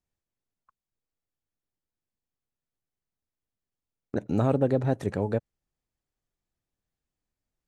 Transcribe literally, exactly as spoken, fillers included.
لا، النهارده جاب هاتريك او جاب.